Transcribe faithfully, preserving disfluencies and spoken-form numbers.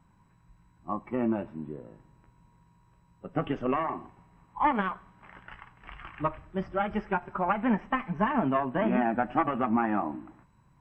Okay, messenger. What took you so long? Oh, now. Look, mister, I just got the call. I've been at Stanton's Island all day. Yeah, I got troubles of my own.